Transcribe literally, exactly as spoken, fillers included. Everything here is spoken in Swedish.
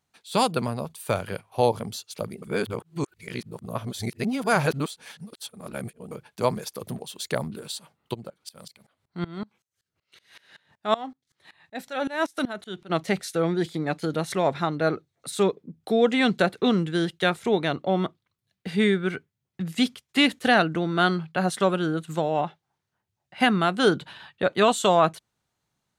så hade man haft färre haremslaviner. Det var mest att de var så skamlösa, de där svenskarna. Mm. Ja, efter att ha läst den här typen av texter om vikingatida slavhandel så går det ju inte att undvika frågan om hur viktig träldomen, det här slaveriet, var hemma vid. Jag, jag sa att